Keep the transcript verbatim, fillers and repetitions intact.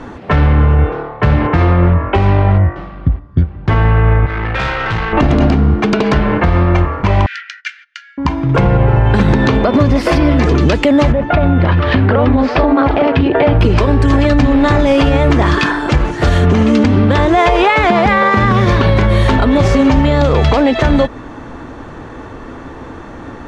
Vamos a decirlo, no es que nos detenga. Cromosoma equis equis, construyendo una leyenda. Una leyenda. Vamos sin miedo, conectando.